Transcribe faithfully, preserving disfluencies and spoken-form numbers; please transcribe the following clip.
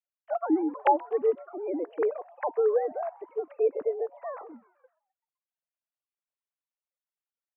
Government also this community of Upper River is located in the town.